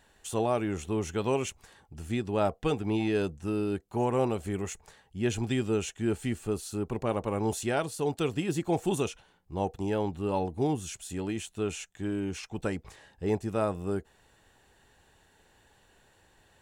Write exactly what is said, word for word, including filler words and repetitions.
Os salários dos jogadores devido à pandemia de coronavírus. E as medidas que a FIFA se prepara para anunciar são tardias e confusas, na opinião de alguns especialistas que escutei. A entidade